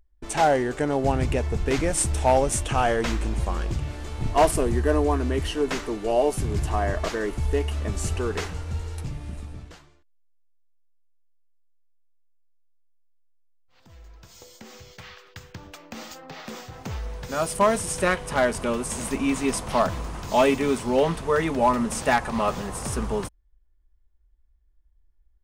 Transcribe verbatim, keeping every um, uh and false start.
Tire, you're going to want to get the biggest, tallest tire you can find. Also, you're going to want to make sure that the walls of the tire are very thick and sturdy. Now, as far as the stacked tires go, this is the easiest part. All you do is roll them to where you want them and stack them up, and it's as simple as